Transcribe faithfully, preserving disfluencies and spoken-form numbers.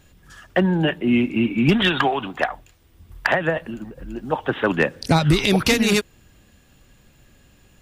ان ينجز الوعود نتاعو. هذا النقطه السوداء. بامكانه